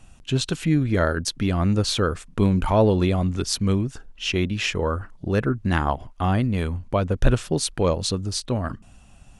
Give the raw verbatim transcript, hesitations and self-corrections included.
Just a few yards beyond the surf boomed hollowly on the smooth, shady shore, littered now, I knew, by the pitiful spoils of the storm.